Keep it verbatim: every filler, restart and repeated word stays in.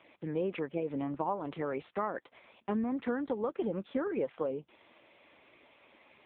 The Major gave an involuntary start, and then turned to look at him curiously.